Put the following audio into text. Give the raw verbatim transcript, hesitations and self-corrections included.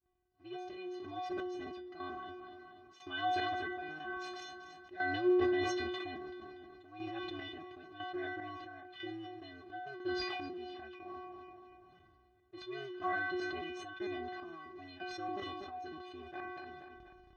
These days, most of those things are gone. Smiles are answered by masks. There are no events to attend, where you have to make an appointment for every interaction, and nothing feels truly casual. It's really hard to stay centered and calm when you have so little positive feedback.